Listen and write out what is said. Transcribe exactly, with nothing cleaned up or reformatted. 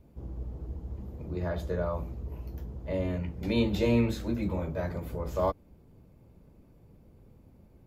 We hashed it out. And me and James, we be going back and forth all